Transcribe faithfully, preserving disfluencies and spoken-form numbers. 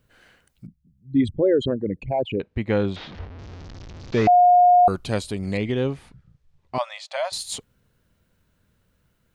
these players aren't going to catch it because they are testing negative on these tests,